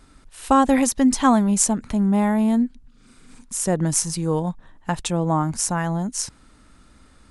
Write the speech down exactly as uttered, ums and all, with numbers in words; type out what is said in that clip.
"Father has been telling me something, Marian," said Missus Yule, after a long silence.